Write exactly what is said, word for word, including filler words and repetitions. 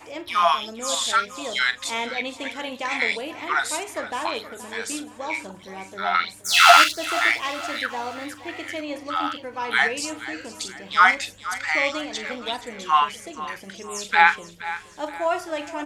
impact on the military field, and anything cutting down the weight and price of battle equipment would be welcome throughout the ranks. With specific additive developments, Picatinny is looking to provide radio frequency to helmets, clothing, and even weaponry for signals and communication. Of course, Electronic